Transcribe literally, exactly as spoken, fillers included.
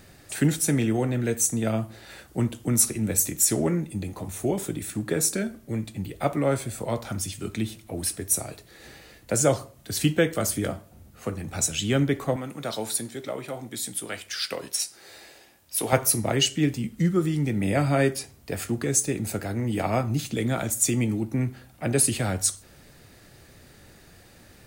fünfzehn Millionen im letzten Jahr. Und unsere Investitionen in den Komfort für die Fluggäste und in die Abläufe vor Ort haben sich wirklich ausbezahlt. Das ist auch das Feedback, was wir von den Passagieren bekommen und darauf sind wir, glaube ich, auch ein bisschen zu Recht stolz. So hat zum Beispiel die überwiegende Mehrheit der Fluggäste im vergangenen Jahr nicht länger als zehn Minuten an der Sicherheits-